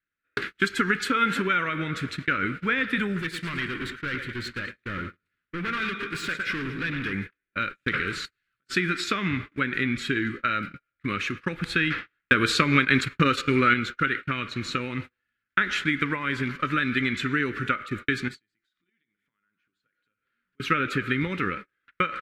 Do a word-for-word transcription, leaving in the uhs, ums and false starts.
Just to return to where I wanted to go, where did all this money that was created as debt go? Well, when I look at the sectoral lending uh, figures, I see that some went into um, commercial property, there was some went into personal loans, credit cards and so on. Actually, the rise in, of lending into real productive businesses was relatively moderate. But